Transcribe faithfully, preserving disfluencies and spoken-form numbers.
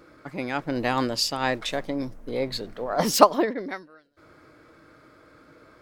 Walking up and down the side, checking the exit door. That's all I remember.